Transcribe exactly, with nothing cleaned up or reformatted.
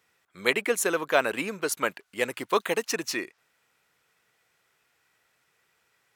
Medical செலவுக்கான reimbursement எனக்கு இப்போ கிடைச்சிருச்சு.